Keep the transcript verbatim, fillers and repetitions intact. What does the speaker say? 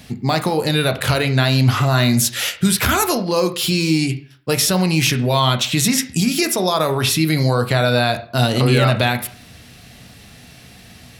Michael ended up cutting Nyheim Hines, who's kind of a low key, like someone you should watch because he's he gets a lot of receiving work out of that uh, Indiana oh, yeah. back.